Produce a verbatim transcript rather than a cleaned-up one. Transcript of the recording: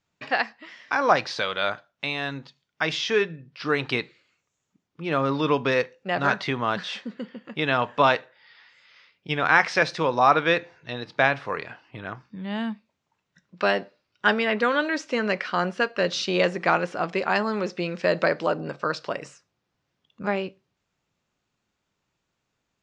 I like soda, and I should drink it, you know, a little bit, Never. not too much, you know, but, you know, access to a lot of it, and it's bad for you, you know? Yeah. But, I mean, I don't understand the concept that she, as a goddess of the island, was being fed by blood in the first place. Right.